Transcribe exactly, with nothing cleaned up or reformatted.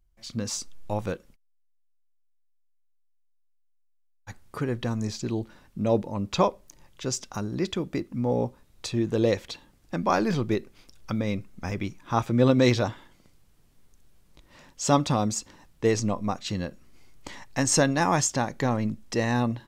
exactness of it. I could have done this little knob on top just a little bit more to the left. And by a little bit, I mean maybe half a millimeter. Sometimes there's not much in it. And so now I start going down